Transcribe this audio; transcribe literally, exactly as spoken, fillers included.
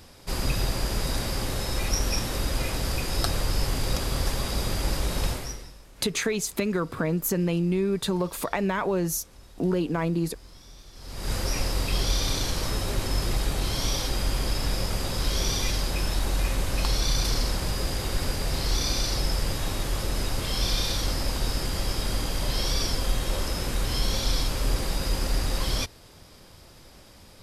To trace fingerprints, and they knew to look for, and that was late nineties.